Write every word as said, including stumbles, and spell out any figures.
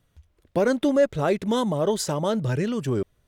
પરંતુ મેં ફ્લાઈટમાં મારો સામાન ભરેલો જોયો.